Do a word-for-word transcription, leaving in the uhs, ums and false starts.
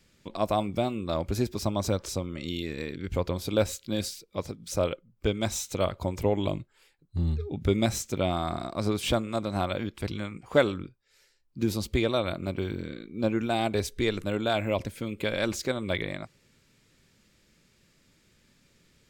att använda, och precis på samma sätt som i, vi pratade om Celeste nyss, att så här, bemästra kontrollen mm. och bemästra, alltså känna den här utvecklingen själv, du som spelare, när du, när du lär dig spelet, när du lär hur allting funkar, älskar den där grejen.